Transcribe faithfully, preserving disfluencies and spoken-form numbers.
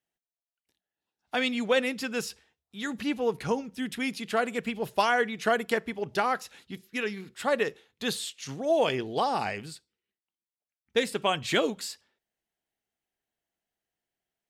I mean, you went into this, your people have combed through tweets. You try to get people fired. You try to get people doxxed. You, you know, you try to destroy lives based upon jokes.